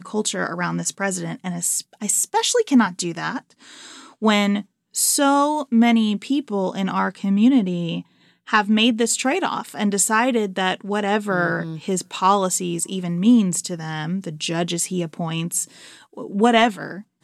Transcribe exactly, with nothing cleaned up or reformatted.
culture around this president. And I especially cannot do that when so many people in our community have made this trade-off and decided that whatever mm-hmm. his policies even means to them, the judges he appoints, whatever,